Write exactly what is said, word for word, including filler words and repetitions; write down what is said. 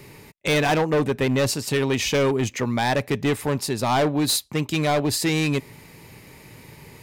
And I don't know that they necessarily show as dramatic a difference as I was thinking I was seeing.